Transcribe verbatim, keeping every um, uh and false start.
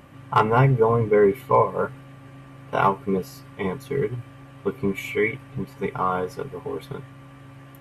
"I'm not going very far," the alchemist answered, looking straight into the eyes of the horseman.